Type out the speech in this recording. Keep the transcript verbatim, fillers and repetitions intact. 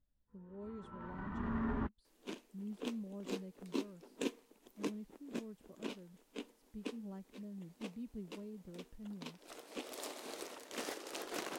The warriors were lounging in groups, musing more than they conversed, and when a few words were uttered, speaking like men who deeply weighed their opinions.